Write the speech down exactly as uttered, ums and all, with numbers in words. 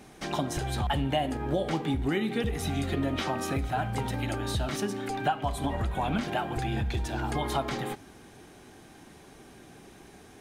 concepts are. And then what would be really good is if you can then translate that into A W S services. But that part's not a requirement, but that would be a good to have. What type of different